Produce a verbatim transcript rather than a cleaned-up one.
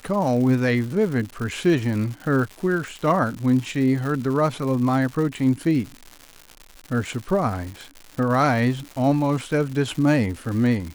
recall with a vivid precision her queer start when she heard the rustle of my approaching feet, her surprise, her eyes almost of dismay for me.